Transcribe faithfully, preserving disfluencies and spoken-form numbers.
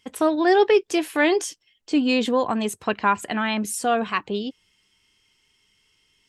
It's a little bit different to usual on this podcast, and I am so happy.